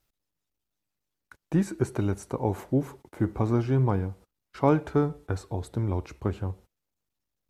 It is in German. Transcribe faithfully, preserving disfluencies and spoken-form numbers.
Dies ist der letzte Aufruf für Passagier Meier. Schalte es aus dem Lautsprecher.